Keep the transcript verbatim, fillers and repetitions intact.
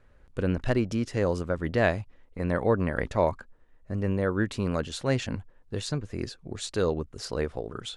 but in the petty details of every day, in their ordinary talk, and in their routine legislation, their sympathies were still with the slaveholders.